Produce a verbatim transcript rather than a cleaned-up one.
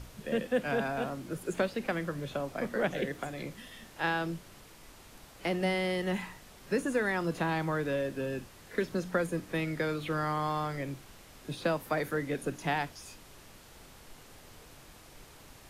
bit, um, especially coming from Michelle Pfeiffer. Right. It's very funny. Um, and then this is around the time where the, the Christmas present thing goes wrong and Michelle Pfeiffer gets attacked